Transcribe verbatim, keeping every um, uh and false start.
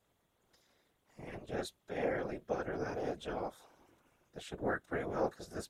And just barely butter that edge off. This should work pretty well because this